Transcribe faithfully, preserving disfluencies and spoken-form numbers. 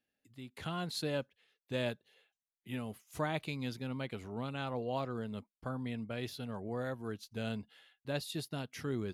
the concept that, you know, fracking is going to make us run out of water in the Permian Basin or wherever it's done, that's just not true.